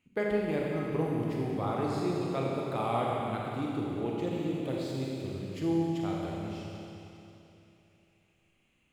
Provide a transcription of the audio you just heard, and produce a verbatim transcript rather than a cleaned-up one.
پٮ۪ٹھٕ نیرنہٕ برٛونٛہہ وٕچھِو وارٕ زِ مُتعلقہٕ کارڈ، نقدی تہٕ ووچر یِم تۄہہِ سۭتۍ تُلٕنۍ چھِو چھا تۄہہِ نِش۔